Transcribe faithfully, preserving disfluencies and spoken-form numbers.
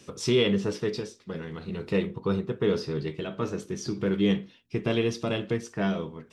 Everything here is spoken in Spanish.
Sí, en esas fechas, bueno, me imagino que hay un poco de gente, pero se oye que la pasaste súper bien. ¿Qué tal eres para el pescado?